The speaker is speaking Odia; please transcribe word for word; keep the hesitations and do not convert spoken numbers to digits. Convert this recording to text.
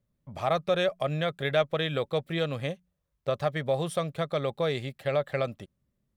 ଭାରତରେ ଅନ୍ୟ କ୍ରୀଡ଼ା ପରି ଲୋକପ୍ରିୟ ନୁହେଁ ତଥାପି ବହୁ ସଂଖ୍ୟକ ଲୋକ ଏହି ଖେଳ ଖେଳନ୍ତି ।